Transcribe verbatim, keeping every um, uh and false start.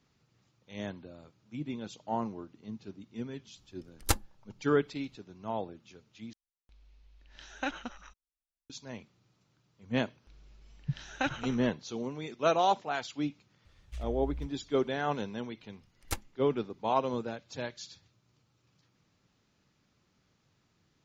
and uh, leading us onward into the image, to the maturity, to the knowledge of Jesus. In His name. Amen. Amen. So when we let off last week, uh, well, we can just go down and then we can go to the bottom of that text.